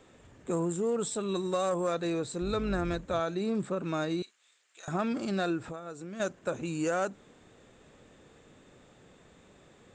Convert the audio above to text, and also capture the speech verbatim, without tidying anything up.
कि हुजूर सल्लल्लाहु अलैहि वसल्लम ने हमें तालीम फरमाई कि हम इन अल्फाज में अत्तहियात